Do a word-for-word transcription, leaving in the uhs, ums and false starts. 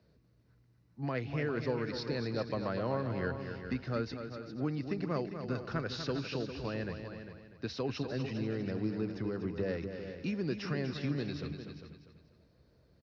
My hair is already standing up on my arm here, because when you think about the kind of social planning, the social engineering that we live through every day, even the transhumanism